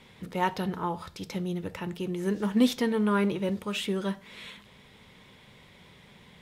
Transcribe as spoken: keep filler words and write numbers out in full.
Ich werde dann auch die Termine bekannt geben. Die sind noch nicht in der neuen Eventbroschüre.